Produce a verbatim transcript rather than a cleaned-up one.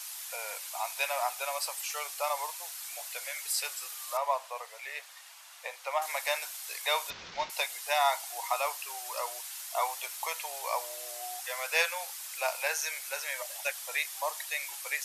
عندنا عندنا مثلا في الشغل بتاعنا برضو مهتمين بالسيلز لأبعد درجة. ليه؟ انت مهما كانت جودة المنتج بتاعك وحلاوته او او دقته او جمدانه، لا لازم لازم يبقى عندك فريق ماركتينج وفريق